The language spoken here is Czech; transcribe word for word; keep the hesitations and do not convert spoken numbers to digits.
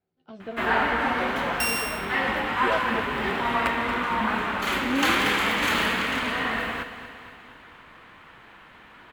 A zdravím.